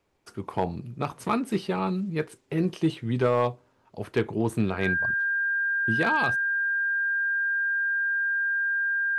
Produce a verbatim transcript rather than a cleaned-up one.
gekommen. Nach zwanzig Jahren jetzt endlich wieder auf der großen Leinwand. Ja,